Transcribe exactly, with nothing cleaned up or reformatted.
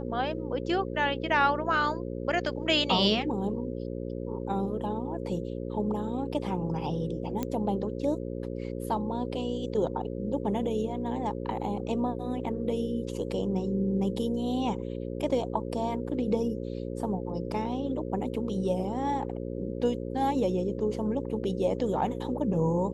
mới bữa trước đây chứ đâu, đúng không? Bữa đó tôi cũng đi Ừ nè. đúng rồi. Ừ đó thì hôm đó cái thằng này là nó trong ban tổ chức, xong á cái tôi gọi lúc mà nó đi á nói là à, à, em ơi anh đi sự kiện này này kia nha, cái tôi ok anh cứ đi đi. Xong rồi cái lúc mà nó chuẩn bị về á, tôi nó nói giờ về cho tôi, xong lúc chuẩn bị về tôi gọi nó không có được,